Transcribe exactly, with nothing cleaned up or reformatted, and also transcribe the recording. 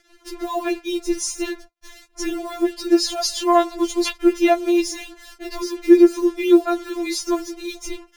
to go and eat instead. Then we went to this restaurant, which was pretty amazing. It was a beautiful view, and then we started eating.